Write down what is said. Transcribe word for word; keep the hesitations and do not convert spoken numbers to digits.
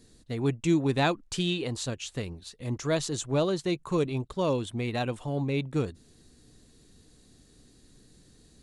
They would do without tea and such things, and dress as well as they could in clothes made out of homemade goods.